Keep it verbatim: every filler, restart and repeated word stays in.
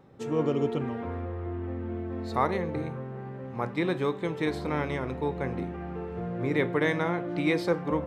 చూడగలుగుతున్నావు. Sorry అండి, మధ్యలో జోక్యం చేస్తున్నానని అనుకోకండి. మీరు ఎప్పుడైనా టీఎస్ఎఫ్ గ్రూప్